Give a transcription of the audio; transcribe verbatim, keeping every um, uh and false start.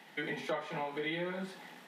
instructional videos